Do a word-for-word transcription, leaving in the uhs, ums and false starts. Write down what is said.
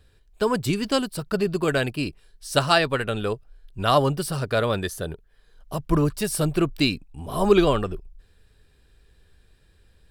తమ జీవితాలు చక్కదిద్దుకోడానికి సహాయపడటంలో నా వంతు సహకారం అందిస్తాను, అప్పుడు వచ్చే సంతృప్తి మామూలుగా ఉండదు.